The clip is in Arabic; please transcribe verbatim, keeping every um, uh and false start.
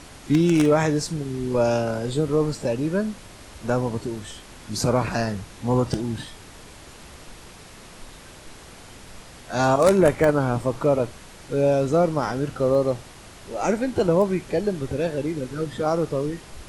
في واحد اسمه آه، جون روبنز تقريبا. ده ما بطيقوش بصراحة، يعني ما بطيقوش. اقول لك انا هفكرك. آه، ظهر مع امير كرارة. وعارف انت اللي هو بيتكلم بطريقة غريبة ده وشعره طويل.